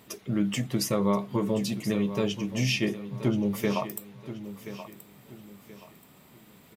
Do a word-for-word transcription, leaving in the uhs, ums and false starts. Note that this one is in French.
le duc de Savoie revendique l'héritage du duché de Montferrat.